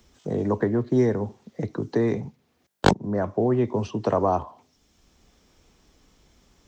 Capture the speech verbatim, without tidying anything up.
Eh, lo que yo quiero es que usted me apoye con su trabajo.